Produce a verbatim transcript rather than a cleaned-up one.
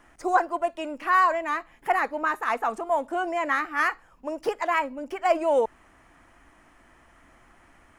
ชวนกูไปกินข้าวด้วยนะขนาดกูมาสายสองชั่วโมงครึ่งเนี่ยนะฮะมึงคิดอะไรมึงคิดอะไรอยู่